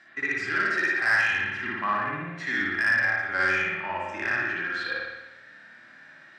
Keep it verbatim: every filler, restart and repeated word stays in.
It exerts its action through binding to and activation of the antigen receptor.